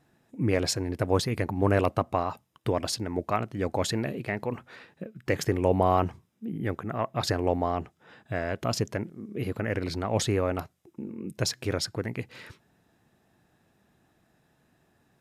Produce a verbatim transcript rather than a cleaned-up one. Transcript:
mielessä, niin niitä voisi ikään kuin monella tapaa tuoda sinne mukaan, että joko sinne ikään kuin tekstin lomaan, jonkin asian lomaan, tai sitten hiukan erillisenä osioina tässä kirjassa kuitenkin.